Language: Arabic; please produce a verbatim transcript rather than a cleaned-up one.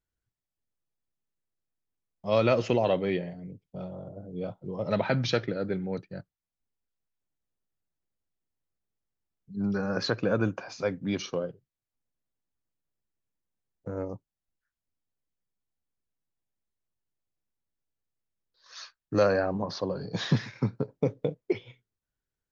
اه لا، اصول عربيه يعني، فهي حلوه، انا بحب شكل ادل موت يعني. ده شكل ادل تحسها كبير شويه. آه. لا يا عم، اصلا ايه؟